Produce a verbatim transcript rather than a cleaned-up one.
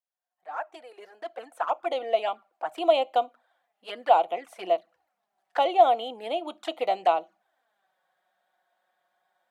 ராத்திரியிலிருந்து பெண் சாப்பிடவில்லையாம், பசிமயக்கம் என்றார்கள் சிலர். கல்யாணி நினைவுற்று கிடந்தாள்.